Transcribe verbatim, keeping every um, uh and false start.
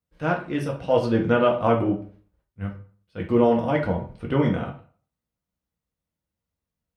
that is a positive. That I will, you know, say good on Icon for doing that.